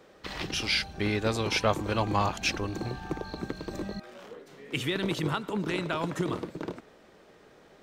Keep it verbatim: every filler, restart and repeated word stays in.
Schon spät, also schlafen wir noch mal acht Stunden. Ich werde mich im Handumdrehen darum kümmern.